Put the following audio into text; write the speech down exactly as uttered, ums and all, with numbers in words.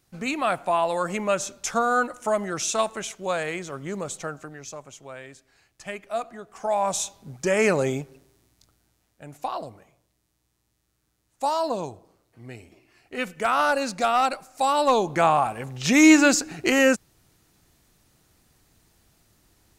be my follower, he must turn from your selfish ways, or you must turn from your selfish ways, take up your cross daily, and follow me. Follow me. If God is God, follow God. If Jesus is